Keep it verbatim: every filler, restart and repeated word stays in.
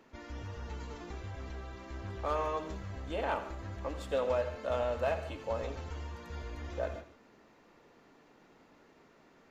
Um, yeah, I'm just gonna let uh, that keep playing. Got